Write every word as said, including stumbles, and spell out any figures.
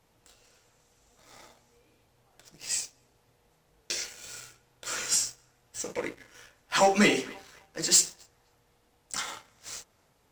Please. Somebody help me. I just...